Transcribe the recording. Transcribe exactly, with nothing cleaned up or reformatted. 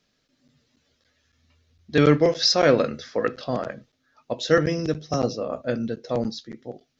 They were both silent for a time, observing the plaza and the townspeople.